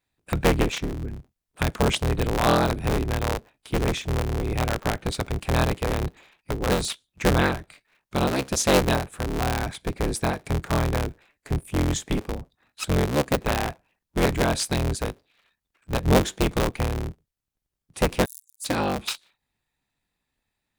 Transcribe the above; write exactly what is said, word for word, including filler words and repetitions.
a big issue. And I personally did a lot of heavy metal chelation when we had our practice up in Connecticut, and it was dramatic. But I like to save that for last because that can kind of confuse people. So when we look at that, we address things that, that most people can take care of themselves